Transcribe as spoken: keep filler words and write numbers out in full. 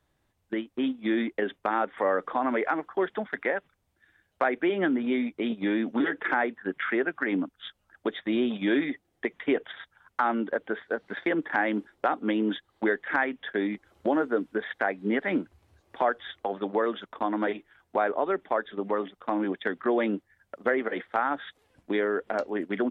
the E U is bad for our economy. And, of course, don't forget, by being in the E U, we're tied to the trade agreements, which the E U dictates. And at the, at the same time, that means we're tied to one of the, the stagnating parts of the world's economy, while other parts of the world's economy, which are growing very, very fast, we're, uh, we, we don't